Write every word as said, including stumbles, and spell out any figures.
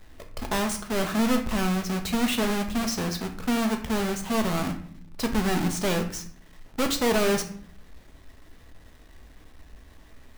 To ask for a hundred pounds in two shilling pieces with Queen Victoria's head on, to prevent mistakes, which they'd always